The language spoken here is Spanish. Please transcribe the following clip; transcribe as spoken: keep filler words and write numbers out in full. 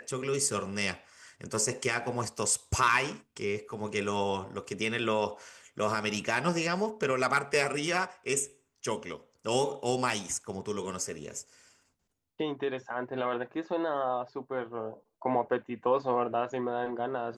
choclo y se hornea. Entonces queda como estos pie, que es como que los, los que tienen los, los americanos, digamos, pero la parte de arriba es choclo o, o maíz, como tú lo conocerías. Qué interesante, la verdad que suena súper eh, como apetitoso, ¿verdad? Si me dan ganas.